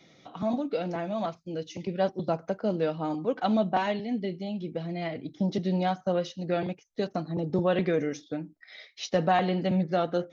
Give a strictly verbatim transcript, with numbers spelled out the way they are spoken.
Hamburg önermem aslında çünkü biraz uzakta kalıyor Hamburg ama Berlin dediğin gibi hani eğer İkinci Dünya Savaşı'nı görmek istiyorsan hani duvarı görürsün. İşte Berlin'de Müze Adası